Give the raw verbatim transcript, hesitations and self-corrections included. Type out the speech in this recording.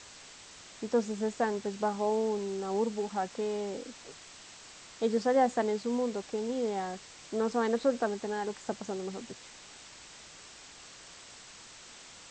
Entonces están pues bajo una burbuja que ellos allá están en su mundo, que ni idea, no saben absolutamente nada de lo que está pasando, mejor dicho.